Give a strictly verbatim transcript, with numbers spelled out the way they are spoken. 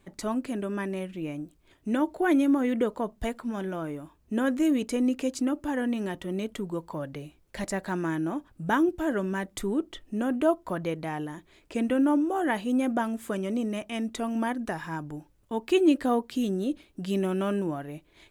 tong' kendo mane rieny. Nokwanye moyudo kopek moloyo. Nodhi wite nikech noparo ni ng'ato ne tugo kode. Kata kamano, bang' paro matut, nodok kode dala, kendo nomor ahinya bang' fwenyo ni ne en tong' mar dhahabu. Okinyi ka okinyi, gino nonuore.